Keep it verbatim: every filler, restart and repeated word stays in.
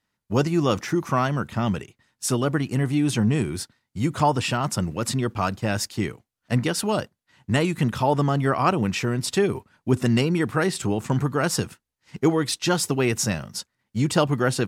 Whether you love true crime or comedy, celebrity interviews or news, you call the shots on what's in your podcast queue. And guess what? Now you can call them on your auto insurance too with the Name Your Price tool from Progressive. It works just the way it sounds. You tell Progressive